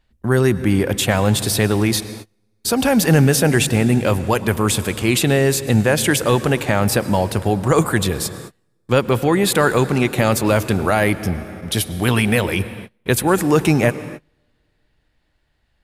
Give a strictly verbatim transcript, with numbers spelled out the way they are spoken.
really be a challenge to say the least. Sometimes in a misunderstanding of what diversification is, investors open accounts at multiple brokerages. But before you start opening accounts left and right and just willy-nilly, it's worth looking at